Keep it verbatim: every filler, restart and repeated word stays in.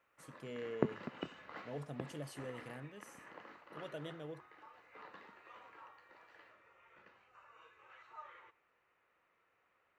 Así que me gustan mucho las ciudades grandes, como también me gusta...